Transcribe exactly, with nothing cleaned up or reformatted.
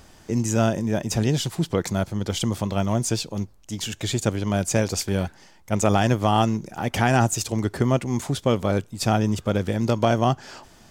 in dieser, in dieser italienischen Fußballkneipe mit der Stimme von dreiundneunzig und die Geschichte habe ich immer erzählt, dass wir ganz alleine waren. Keiner hat sich darum gekümmert um Fußball, weil Italien nicht bei der W M dabei war.